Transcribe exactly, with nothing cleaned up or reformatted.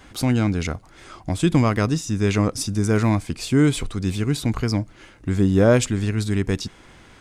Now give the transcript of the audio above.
sanguin déjà. Ensuite, on va regarder si des, agents, si des agents infectieux, surtout des virus, sont présents. Le V I H, le virus de l'hépatite